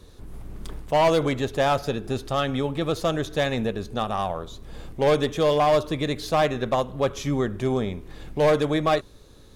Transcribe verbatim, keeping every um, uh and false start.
Father, we just ask that at this time you'll give us understanding that is not ours. Lord, that you'll allow us to get excited about what you are doing. Lord, that we might